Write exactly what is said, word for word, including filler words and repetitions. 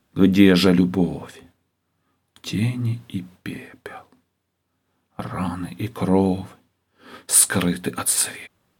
Где же любовь? Тени и пепел, раны и кровь скрыты от света.